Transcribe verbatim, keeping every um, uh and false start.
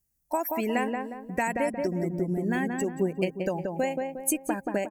Kɔfi la da ɖe domedome na dzogoe etɔ̃ ƒe tikpakpe.